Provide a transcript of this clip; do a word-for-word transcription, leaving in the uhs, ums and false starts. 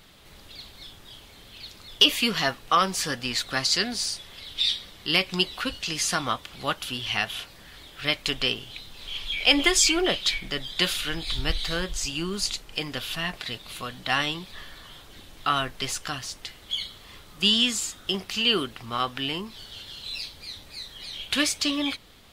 If you have answered these questions, let me quickly sum up what we have read today. In this unit, the different methods used in the fabric for dyeing are discussed. These include marbling, twisting and